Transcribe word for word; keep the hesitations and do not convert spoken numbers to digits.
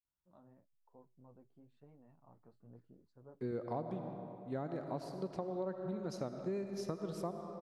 Hani korkmadaki şey ne? Arkasındaki sebep ne? Ee, abi yani aslında tam olarak bilmesem de sanırsam